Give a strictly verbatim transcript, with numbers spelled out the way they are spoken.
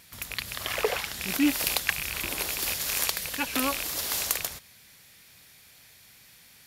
Ici. Cherche-le.